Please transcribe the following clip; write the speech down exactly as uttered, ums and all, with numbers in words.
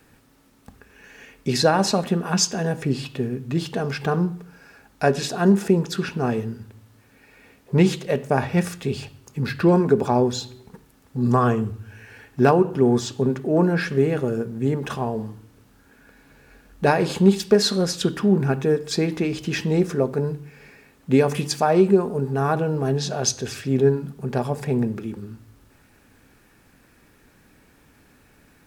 Ich saß auf dem Ast einer Fichte, dicht am Stamm, als es anfing zu schneien. Nicht etwa heftig, im Sturmgebraus, nein, lautlos und ohne Schwere, wie im Traum. Da ich nichts Besseres zu tun hatte, zählte ich die Schneeflocken, die auf die Zweige und Nadeln meines Astes fielen und darauf hängen blieben.